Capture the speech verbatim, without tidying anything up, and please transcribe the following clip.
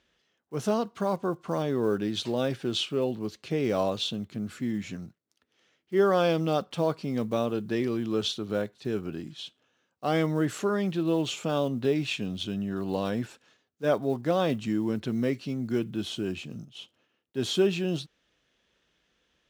Without proper priorities, life is filled with chaos and confusion. Here I am not talking about a daily list of activities. I am referring to those foundations in your life that will guide you into making good decisions. Decisions